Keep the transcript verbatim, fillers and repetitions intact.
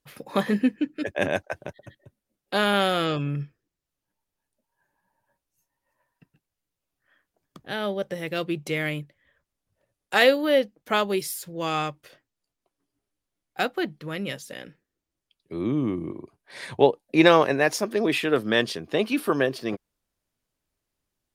One. Um Oh, what the heck, I'll be daring. I would probably swap I'll put dueñas in. Ooh. Well, you know, and that's something we should have mentioned. Thank you for mentioning